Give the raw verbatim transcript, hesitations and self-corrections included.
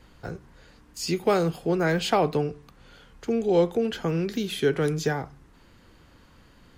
籍贯湖南邵东，中国工程力学专家。